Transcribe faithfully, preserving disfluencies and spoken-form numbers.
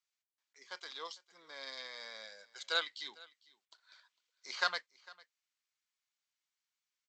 είχα τελειώσει την ε, Δευτέρα Λυκείου. Είχαμε, είχαμε